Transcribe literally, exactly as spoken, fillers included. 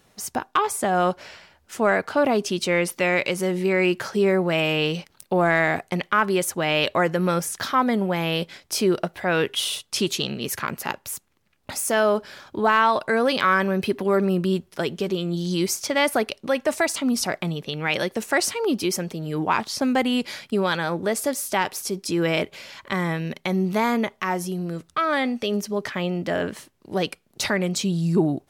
But also, for Kodály teachers, there is a very clear way or an obvious way or the most common way to approach teaching these concepts. So while early on when people were maybe like getting used to this, like like the first time you start anything, right? Like the first time you do something, you watch somebody, you want a list of steps to do it. Um, and then as you move on, things will kind of like turn into you